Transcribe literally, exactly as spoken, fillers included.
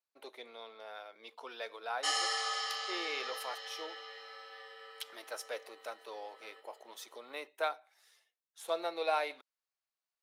che non eh, mi collego live e lo faccio mentre aspetto intanto che qualcuno si connetta. Sto andando live